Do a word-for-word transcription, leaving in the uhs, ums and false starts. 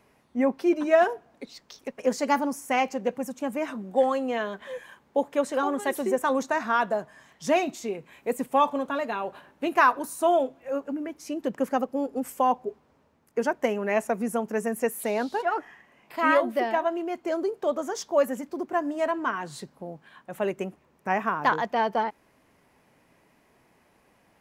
E eu queria... Eu chegava no set, depois eu tinha vergonha. Porque eu chegava Como no set assim? e dizia, essa luz tá errada. Gente, esse foco não tá legal. Vem cá, o som... Eu, eu me meti em tudo, porque eu ficava com um foco... Eu já tenho, né, essa visão trezentos e sessenta. Chocada. E eu ficava me metendo em todas as coisas. E tudo pra mim era mágico. Aí eu falei, tem, tá errado. Tá, tá, tá.